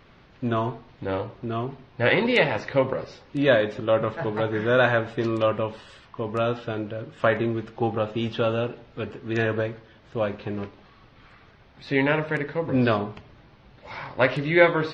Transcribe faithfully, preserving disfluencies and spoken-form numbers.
No. No? No. Now India has cobras. Yeah, it's a lot of cobras there. I have seen a lot of cobras and uh, fighting with cobras each other with vinegar bag, so I cannot. So you're not afraid of cobras? No. Wow. Like, have you ever